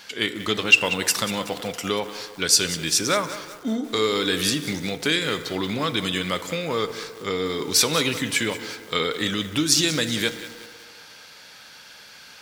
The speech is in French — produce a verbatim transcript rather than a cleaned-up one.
et Godrèche, pardon, extrêmement importante lors de la cérémonie des Césars, ou euh, la visite mouvementée, pour le moins, d'Emmanuel Macron euh, euh, au salon de l'agriculture. Euh, et le deuxième anniversaire...